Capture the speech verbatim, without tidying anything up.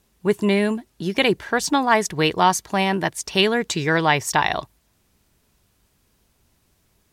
With Noom, you get a personalized weight loss plan that's tailored to your lifestyle.